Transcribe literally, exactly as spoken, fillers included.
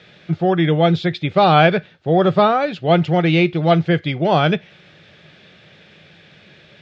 forty to one sixty-five. Four to fives, one twenty-eight to one fifty-one.